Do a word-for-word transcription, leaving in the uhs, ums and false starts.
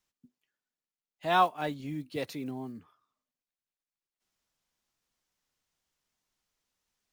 How are you getting on?